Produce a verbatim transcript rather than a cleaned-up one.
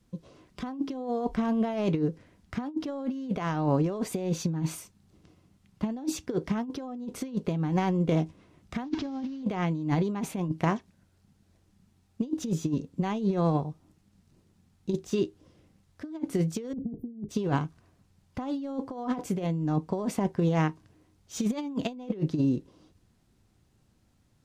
環境を考える環境リーダーを養成します。楽しく環境について学んで環境リーダーになりませんか？日時内容。いち、くがつじゅうはちにちは太陽光発電の工作や自然エネルギー、